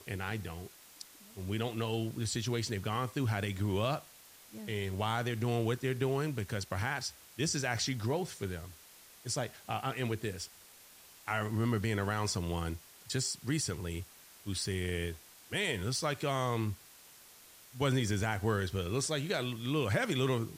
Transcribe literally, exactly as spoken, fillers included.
and I don't. We don't know the situation they've gone through, how they grew up, yes. and why they're doing what they're doing, because perhaps this is actually growth for them. It's like, uh, I'll end with this. I remember being around someone just recently who said, man, it looks like, um, wasn't these exact words, but it looks like you got a little heavy, little